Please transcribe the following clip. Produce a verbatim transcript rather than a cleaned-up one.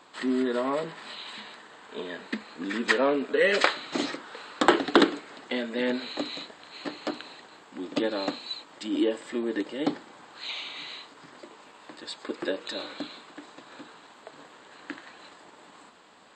screw it on and leave it on there, and then we'll get our D E F fluid again. Just put that uh,